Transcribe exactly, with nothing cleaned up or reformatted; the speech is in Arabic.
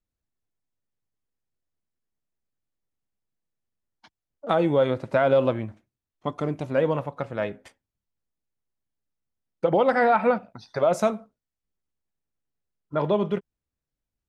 ايوه ايوه، طب تعالى يلا بينا. فكر انت في العيب وانا افكر في العيب. طب اقول لك حاجه احلى عشان تبقى اسهل. ناخدها بالدور.